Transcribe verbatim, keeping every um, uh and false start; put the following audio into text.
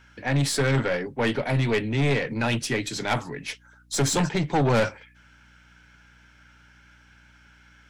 any survey where you got anywhere near ninety-eight as an average. So some people were